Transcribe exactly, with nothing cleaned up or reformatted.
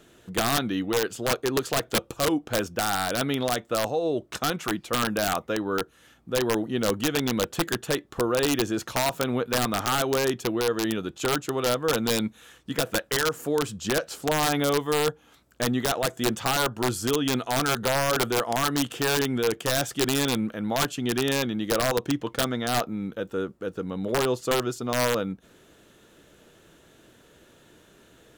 Gandhi, where it's like it looks like the Pope has died. I mean, like the whole country turned out. They were, they were, you know, giving him a ticker tape parade as his coffin went down the highway to wherever, you know, the church or whatever. And then you got the Air Force jets flying over, and you got like the entire Brazilian honor guard of their army carrying the casket in and, and marching it in, and you got all the people coming out and at the at the memorial service and all, and.